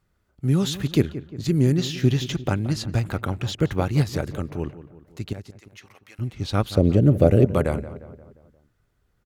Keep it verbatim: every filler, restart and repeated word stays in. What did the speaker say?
مےٚ ٲس فکر ز میٲنس شُرس چھ پننس بینک اکاؤنٹس پیٹھ واریاہ زیادٕ کنٹرول تکیاز تم چھ رۄپین ہنٛد حساب سمجنہٕ ورٲے بڑان۔